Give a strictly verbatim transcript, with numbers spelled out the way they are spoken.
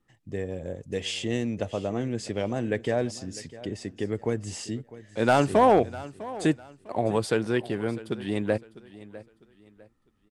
de, de Chine, d'affaires de même. C'est vraiment local, c'est québécois d'ici. Mais dans le fond, on va se le dire, Kevin, tout vient de la...